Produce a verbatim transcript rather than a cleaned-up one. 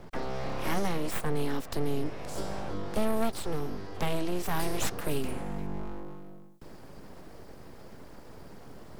Hello, sunny afternoons. The original Bailey's Irish Cream.